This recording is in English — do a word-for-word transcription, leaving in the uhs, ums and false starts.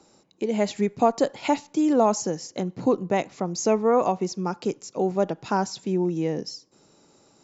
It has reported hefty losses and pulled back from several of its markets over the past few years.